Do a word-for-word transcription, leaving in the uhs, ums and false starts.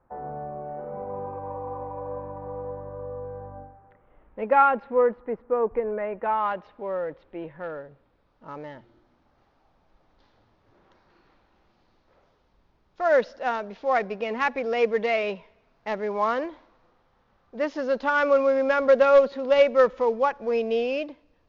May God's words be spoken. May God's words be heard. Amen. First, uh, before I begin, happy Labor Day, everyone. This is a time when we remember those who labor for what we need,